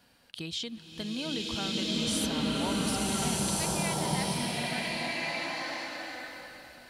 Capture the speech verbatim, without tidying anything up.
The newly crowned Miss World.